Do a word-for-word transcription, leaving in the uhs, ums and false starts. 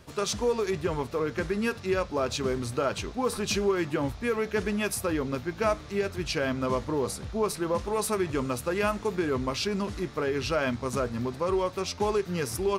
В автошколу идем во второй кабинет и оплачиваем сдачу. После чего идем в первый кабинет, встаем на пикап и отвечаем на вопросы. После вопросов идем на стоянку, берем машину и проезжаем по заднему двору автошколы несложно